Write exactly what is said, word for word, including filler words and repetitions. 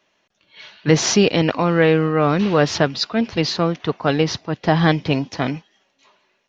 The C and O Railroad was subsequently sold to Collis Potter Huntington.